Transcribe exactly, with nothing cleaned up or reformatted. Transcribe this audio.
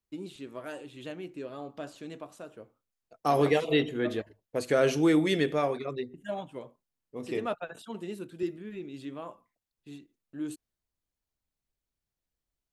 tennis, j'ai vra- j'ai jamais été vraiment passionné par ça, tu vois. À Genre, regarder, tu veux dire. Parce qu'à jouer, oui, mais pas à regarder. différent, tu vois. Ok. C'était ma passion, le tennis, au tout début, mais j'ai vraiment. j'ai- Le